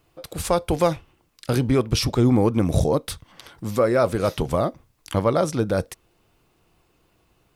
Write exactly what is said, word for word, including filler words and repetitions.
תקופה טובה. הריביות בשוק היו מאוד נמוכות, והיה אווירה טובה, אבל אז לדעתי